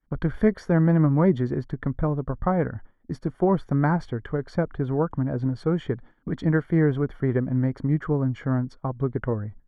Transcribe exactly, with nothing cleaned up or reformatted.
But to fix their minimum wages is to compel the proprietor, is to force the master to accept his workman as an associate, which interferes with freedom and makes mutual insurance obligatory.